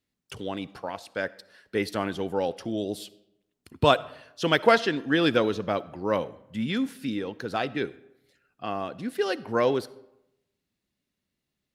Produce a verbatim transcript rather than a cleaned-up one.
twenty prospect based on his overall tools. But so my question really, though, is about Groh. Do you feel, because I do, uh, do you feel like Groh is